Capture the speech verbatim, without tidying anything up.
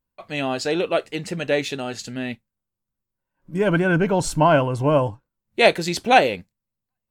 me eyes. They look like intimidation eyes to me. Yeah, but he had a big old smile as well. Yeah, because he's playing.